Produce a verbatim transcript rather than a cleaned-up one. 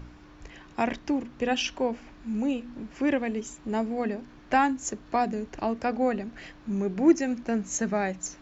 артур пирожков мы вырвались на волю танцы падают алкоголем мы будем танцевать